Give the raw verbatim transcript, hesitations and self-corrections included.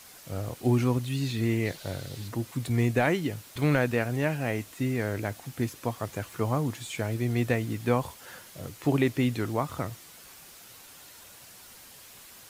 Euh, aujourd'hui, j'ai euh, beaucoup de médailles, dont la dernière a été euh, la Coupe Espoir Interflora, où je suis arrivé médaillé d'or euh, pour les Pays de Loire.